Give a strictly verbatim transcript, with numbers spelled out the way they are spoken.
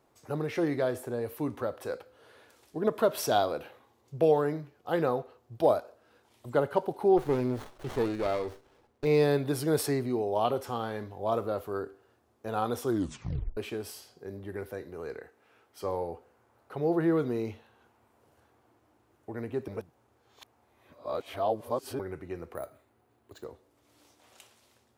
I'm gonna show you guys today a food prep tip. We're gonna prep salad. Boring, I know, but I've got a couple cool things to show you guys. And this is gonna save you a lot of time, a lot of effort, and honestly, it's delicious, and you're gonna thank me later. So come over here with me. We're gonna get them. Uh, we're gonna begin the prep. Let's go.